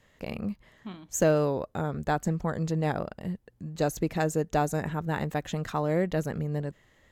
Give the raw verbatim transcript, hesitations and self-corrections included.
Hmm. So um, that's important to know. Just because it doesn't have that infection color doesn't mean that it's